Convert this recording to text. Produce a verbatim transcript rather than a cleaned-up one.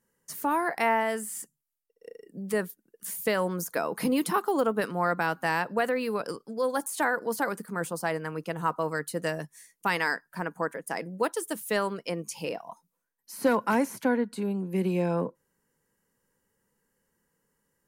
As far as the films go, can you talk a little bit more about that? Whether you, well, let's start, we'll start with the commercial side and then we can hop over to the fine art kind of portrait side. What does the film entail? So I started doing video